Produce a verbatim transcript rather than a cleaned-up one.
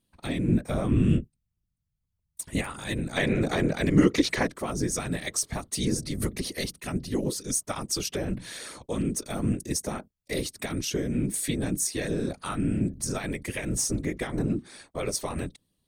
ein, ähm, ja, ein, ein, ein, eine Möglichkeit quasi, seine Expertise, die wirklich echt grandios ist, darzustellen und ähm, ist da echt ganz schön finanziell an seine Grenzen gegangen, weil das war eine